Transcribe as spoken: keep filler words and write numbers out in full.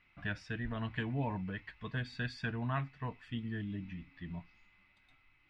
asserivano che Warbeck potesse essere un altro figlio illegittimo.